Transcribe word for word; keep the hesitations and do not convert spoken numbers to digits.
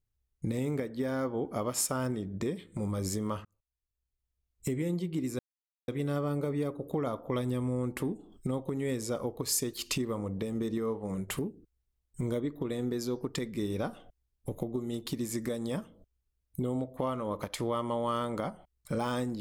naye nga gy'abo abasaanidde mu mazima. Ebyenjigiriza binaabanga bya kukulaakulanya muntu n'okunyweza okussa ekitiibwa mu ddembe ly'obuntu, nga bikulembeza okutegeera, okugumiikiriziganya n'omukwano wakati w'amawanga, langi